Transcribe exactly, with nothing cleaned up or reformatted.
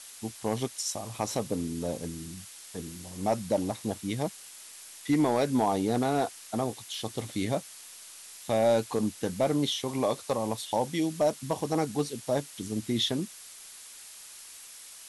بروجكتس على حسب ال- ال- المادة اللي احنا فيها. في مواد معينة أنا ما كنتش شاطر فيها، فكنت برمي الشغل أكتر على أصحابي وباخد أنا الجزء بتاع البرزنتيشن.